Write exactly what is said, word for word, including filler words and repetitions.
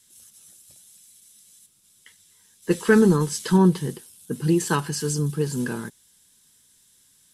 The criminals taunted the police officers and prison guards.